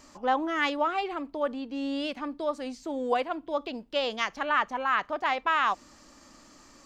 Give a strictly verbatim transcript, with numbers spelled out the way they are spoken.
แล้วไงว่าให้ทำตัวดีๆทำตัวสวยๆทำตัวเก่งๆอ่ะฉลาดฉลาดเข้าใจเปล่า